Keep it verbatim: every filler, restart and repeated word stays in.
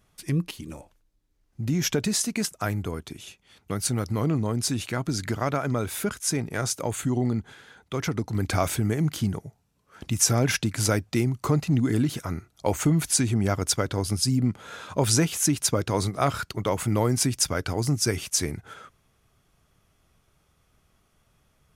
im Kino. Die Statistik ist eindeutig. neunzehnhundertneunundneunzig gab es gerade einmal vierzehn Erstaufführungen deutscher Dokumentarfilme im Kino. Die Zahl stieg seitdem kontinuierlich an, auf fünfzig im Jahre zweitausendsieben, auf sechzig zweitausendacht und auf neunzig zweitausendsechzehn.